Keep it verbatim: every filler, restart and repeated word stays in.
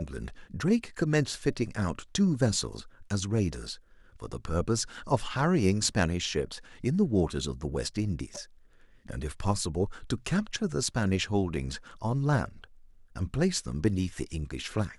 England, Drake commenced fitting out two vessels as raiders for the purpose of harrying Spanish ships in the waters of the West Indies, and if possible to capture the Spanish holdings on land and place them beneath the English flag.